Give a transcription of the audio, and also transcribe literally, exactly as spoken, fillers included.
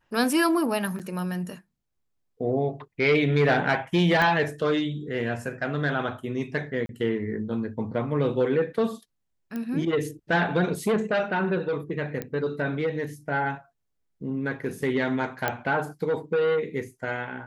No han sido muy buenas últimamente. Ok, mira, aquí ya estoy eh, acercándome a la maquinita que, que donde compramos los boletos y Ujú. está, bueno, sí está Thunderbolt, fíjate, pero también está una que se llama Catástrofe, está